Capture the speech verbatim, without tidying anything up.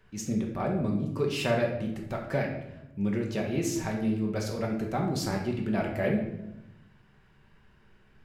Isnin depan mengikut syarat ditetapkan. Menurut Jais, hanya lima belas orang tetamu sahaja dibenarkan